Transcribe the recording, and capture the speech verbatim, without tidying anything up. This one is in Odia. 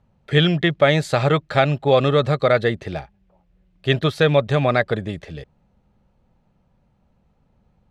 ଫିଲ୍ମଟି ପାଇଁ ଶାହରୁଖ୍ ଖାନ୍‌ଙ୍କୁ ଅନୁରୋଧ କରାଯାଇଥିଲା, କିନ୍ତୁ ସେ ମଧ୍ୟ ମନା କରିଦେଇଥିଲେ ।